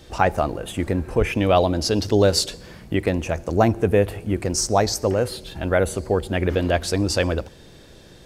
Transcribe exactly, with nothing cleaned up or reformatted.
Python list. You can push new elements into the list. You can check the length of it. You can slice the list, and Redis supports negative indexing the same way that